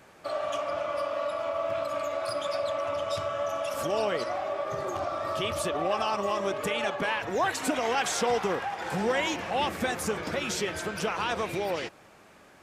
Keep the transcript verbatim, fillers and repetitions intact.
Floyd keeps it one-on-one with Dana Batt. Works to the left shoulder. Great offensive patience from Jahaiva Floyd.